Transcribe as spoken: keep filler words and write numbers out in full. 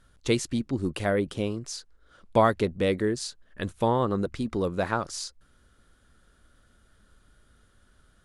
chase people who carry canes, bark at beggars, and fawn on the people of the house.